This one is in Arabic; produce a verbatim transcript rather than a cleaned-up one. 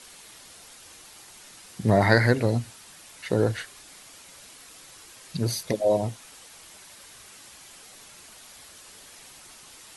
ما حاجة حلوة يعني. مش حاجة وحشة. بس طبعا.